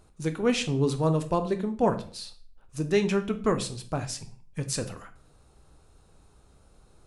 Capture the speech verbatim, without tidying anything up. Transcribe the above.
The question was one of public importance, the danger to persons passing, et cetera.